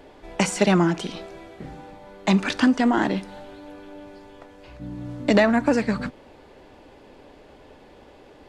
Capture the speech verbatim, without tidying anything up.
essere amati. È importante amare. Ed è una cosa che ho capito.